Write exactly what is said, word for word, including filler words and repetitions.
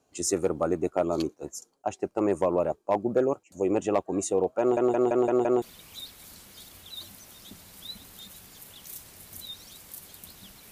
procese verbale de calamități. Așteptăm evaluarea pagubelor și voi merge la Comisia Europeană.